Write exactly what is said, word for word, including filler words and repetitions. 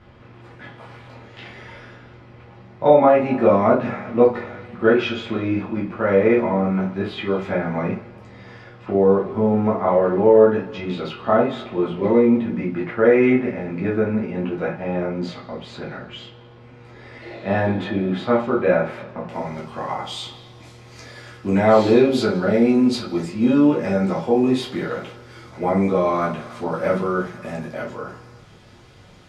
Almighty God, look graciously, we pray, on this your family, for whom our Lord Jesus Christ was willing to be betrayed and given into the hands of sinners, and to suffer death upon the cross, who now lives and reigns with you and the Holy Spirit, one God, forever and ever.